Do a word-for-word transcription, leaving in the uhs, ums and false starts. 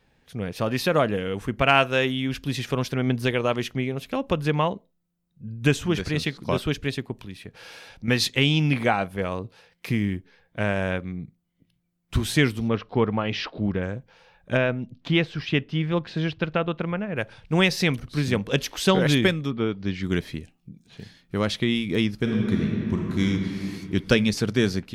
Não é? Se ela disser, olha, eu fui parada e os polícias foram extremamente desagradáveis comigo, não sei o que, ela pode dizer mal da sua experiência, claro. da sua experiência com a polícia. Mas é inegável que um, tu seres de uma cor mais escura, um, que é suscetível que sejas tratado de outra maneira. Não é sempre, por Sim. exemplo, a discussão eu acho de... Depende da, da geografia. Sim. Eu acho que aí, aí depende um bocadinho, porque eu tenho a certeza que